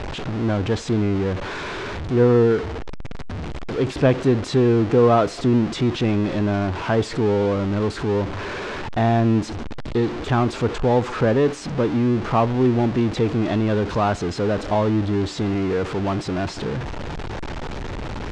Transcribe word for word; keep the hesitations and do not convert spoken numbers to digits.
no, just senior year. You're expected to go out student teaching in a high school or a middle school, and it counts for twelve credits, but you probably won't be taking any other classes, so that's all you do senior year for one semester.